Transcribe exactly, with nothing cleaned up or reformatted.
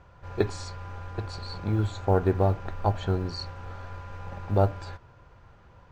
It's it's used for debug options, but